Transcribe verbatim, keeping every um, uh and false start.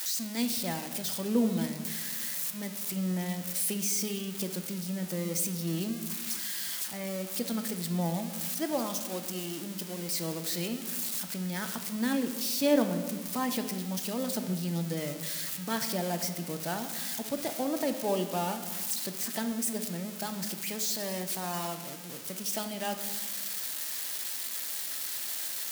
συνέχεια και ασχολούμαι με την φύση και το τι γίνεται στη γη ε, και τον ακτιβισμό. Δεν μπορώ να σου πω ότι είμαι και πολύ αισιόδοξη, απ' τη μια. Απ' την άλλη, χαίρομαι που υπάρχει ο ακτιβισμός και όλα αυτά που γίνονται, μπαχ και αλλάξει τίποτα. Οπότε όλα τα υπόλοιπα, το τι θα κάνουμε εμείς στην καθημερινότητά μας και ποιος ε, θα πετύχει τα όνειρά του,